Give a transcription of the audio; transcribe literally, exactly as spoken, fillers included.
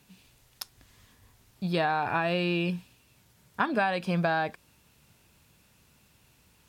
yeah, I, I'm glad I came back.